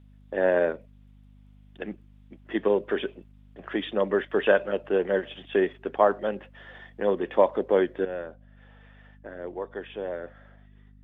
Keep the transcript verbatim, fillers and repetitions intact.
uh, people, increased numbers presenting at the emergency department. You know, they talk about uh, uh, workers uh,